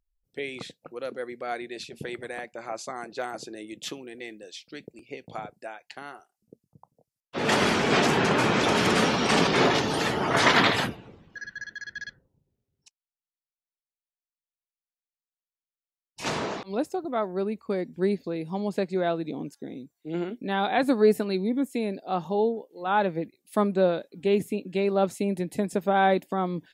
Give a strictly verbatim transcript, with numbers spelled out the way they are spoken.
Peace. What up, everybody? This your favorite actor, Hassan Johnson, and you're tuning in to strictly hip hop dot com. Let's talk about really quick, briefly, homosexuality on screen. Mm-hmm. Now, as of recently, we've been seeing a whole lot of it, from the gay scene, gay love scenes intensified, from